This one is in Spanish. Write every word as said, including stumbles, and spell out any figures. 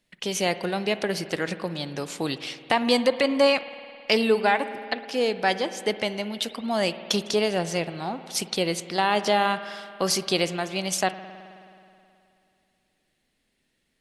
Que sea de Colombia, pero sí te lo recomiendo full. También depende el lugar al que vayas, depende mucho como de qué quieres hacer, ¿no? Si quieres playa o si quieres más bien estar